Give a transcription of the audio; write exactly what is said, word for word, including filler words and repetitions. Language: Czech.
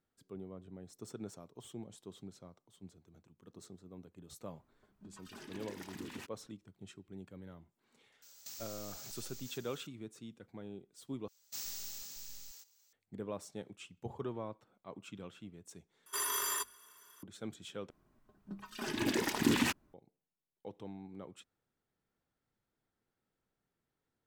splňovat, že mají sto sedmdesát osm až sto osmdesát osm centimetrů. Proto jsem se tam taky dostal. Když jsem to splňoval, kdyby byl trpaslík, tak mě šoupli nikam jinam. Uh, co se týče dalších věcí, tak mají svůj vlastní, kde vlastně učí pochodovat a učí další věci. Když jsem přišel, tak o tom naučit